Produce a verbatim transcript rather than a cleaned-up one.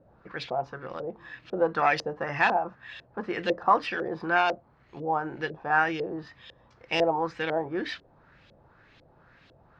responsibility for the dogs that they have. But the, the culture is not one that values animals that aren't useful.